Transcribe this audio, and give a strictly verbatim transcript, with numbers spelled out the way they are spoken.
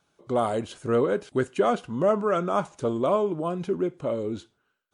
glides through it with just murmur enough to lull one to repose.